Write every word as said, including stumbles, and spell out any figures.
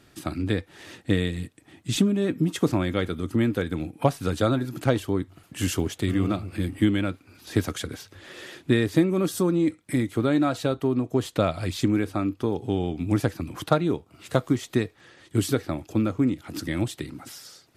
さんで、えー、石牟美智子さんを描いたドキュメンタリーでも早稲田ジャーナリズム大賞を受賞しているような、うん、えー、有名な制作者です。で、戦後の思想に、えー、巨大な足跡を残した石牟さんと森崎さんのふたりを比較して吉崎さんはこんなふうに発言をしています。